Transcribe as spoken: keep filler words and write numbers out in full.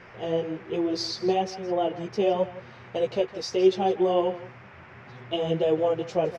and it was masking a lot of detail, and it kept the stage height low, and I wanted to try to